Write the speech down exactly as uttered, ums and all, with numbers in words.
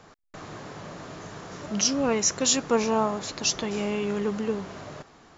джой скажи пожалуйста что я ее люблю